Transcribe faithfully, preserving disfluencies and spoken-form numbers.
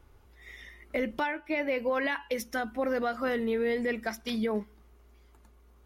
El parque de Gola está por debajo del nivel del castillo.